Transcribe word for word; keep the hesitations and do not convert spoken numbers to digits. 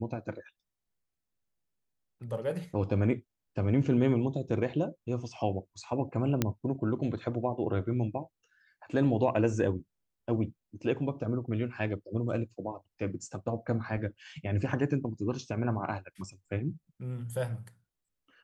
متعه الرحله. الدرجه دي؟ هو ثمانين ثمانين في المية من متعه الرحله هي في اصحابك، واصحابك كمان لما تكونوا كلكم بتحبوا بعض وقريبين من بعض هتلاقي الموضوع ألذ قوي قوي. بتلاقيكم بقى بتعملوا مليون حاجه، بتعملوا مقالب في بعض، بت- بتستمتعوا بكام حاجه. يعني في حاجات انت ما تقدرش تعملها مع اهلك مثلا، فاهم؟ امم فاهمك.